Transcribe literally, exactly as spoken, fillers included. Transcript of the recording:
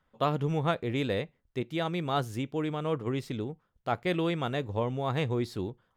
বতাহ-ধুমুহা এৰিলে তেতিয়া আমি মাছ যি পৰিমাণৰ ধৰিছিলোঁ তাকে লৈ মানে ঘৰমুৱাহে হৈছোঁ